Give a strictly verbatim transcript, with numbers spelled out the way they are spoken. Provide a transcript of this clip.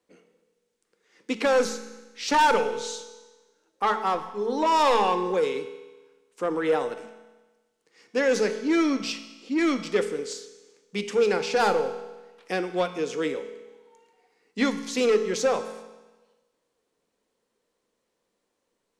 Because shadows are a long way from reality. There is a huge, huge difference between a shadow and what is real. You've seen it yourself.